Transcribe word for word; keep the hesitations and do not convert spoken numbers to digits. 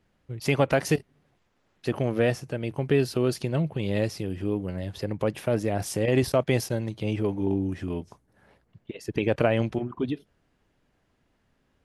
Sem contar que você, você conversa também com pessoas que não conhecem o jogo, né? Você não pode fazer a série só pensando em quem jogou o jogo. Porque você tem que atrair um público de.